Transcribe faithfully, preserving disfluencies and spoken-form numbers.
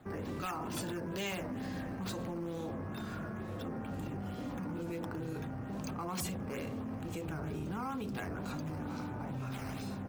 たりとかするんで、そこもちょっとねなるべく合わせていけたらいいなみたいな感じがあります。